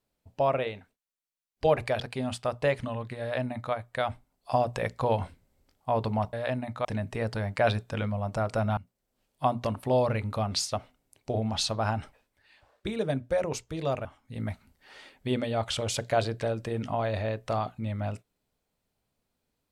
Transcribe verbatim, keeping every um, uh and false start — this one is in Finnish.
pariin. Podcasta kiinnostaa teknologia ja ennen kaikkea A T K, automaattinen ja ennen kaikkea tietojen käsittely. Me ollaan täällä tänään Anton Florin kanssa puhumassa vähän pilven peruspilare. Viime, viime jaksoissa käsiteltiin aiheita nimeltä